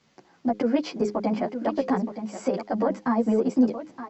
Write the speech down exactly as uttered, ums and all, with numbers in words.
But to reach this potential, Doctor Khan said a bird's eye view is needed.